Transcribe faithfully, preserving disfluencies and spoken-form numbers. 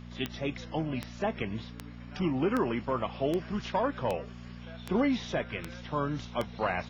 It takes only seconds to literally burn a hole through charcoal. Three seconds turns a brass